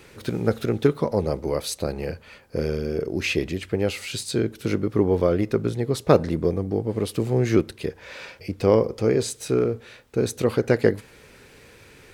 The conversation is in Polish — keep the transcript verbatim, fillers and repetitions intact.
na którym tylko ona była w stanie usiedzieć, ponieważ wszyscy, którzy by próbowali, to by z niego spadli, bo ono było po prostu wąziutkie. I to, to, jest, to jest trochę tak, jak